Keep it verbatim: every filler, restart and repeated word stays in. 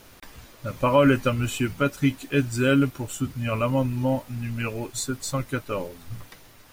La parole est à Monsieur Patrick Hetzel, pour soutenir l'amendement numéro sept cent quatorze.